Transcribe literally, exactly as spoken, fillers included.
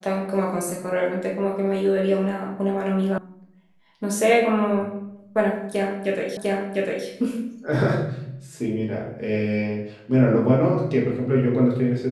también como consejo, realmente como que me ayudaría una, una mano amiga. No sé, como, bueno, ya, ya te dije, ya, ya te dije. Sí, mira, eh, bueno, lo bueno es que, por ejemplo, yo cuando estoy en ese